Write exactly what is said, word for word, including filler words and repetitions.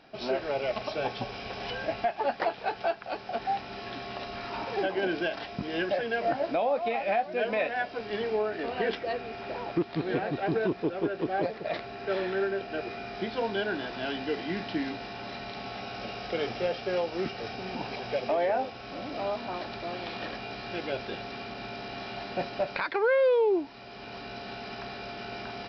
Cigarette after sex. How good is that? You ever seen that before? No, I can't. Have to admit. Never happened anywhere in history. I mean, I, I read, I read the Bible. Got on the internet. Never. He's on the internet now. You can go to YouTube. Put in Castell Rooster. Oh yeah. Oh, how funny. How about that? Cockaroo.